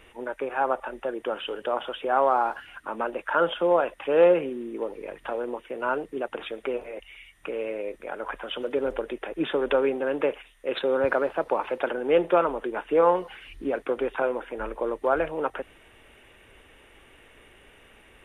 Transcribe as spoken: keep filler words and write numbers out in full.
una queja bastante habitual, sobre todo asociado a, a mal descanso, a estrés y bueno y al estado emocional y la presión que, que, que a los que están sometidos los deportistas. Y sobre todo, evidentemente, ese dolor de cabeza pues afecta al rendimiento, a la motivación y al propio estado emocional, con lo cual es un aspecto